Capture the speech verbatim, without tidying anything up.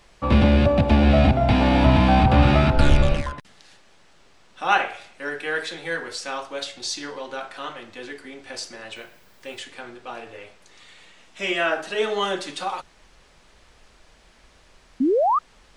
Hi, Eric Erickson here with Southwestern Cedar Oil dot com and Desert Green Pest Management. Thanks for coming by today. Hey, uh, today I wanted to talk